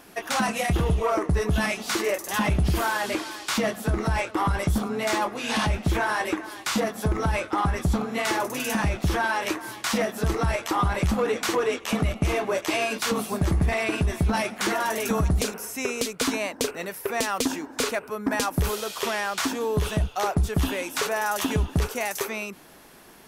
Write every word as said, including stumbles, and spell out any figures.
The cognac will work the night shift, hydraulic. Shed some light on it, so now we hydraulic. Shed some light on it, so now we hydraulic. Shed some light on it, put it, put it in the air with angels when the pain is like chronic. Thought you'd see it again, then it found you. Kept a mouth full of crown jewels and up to face value. Caffeine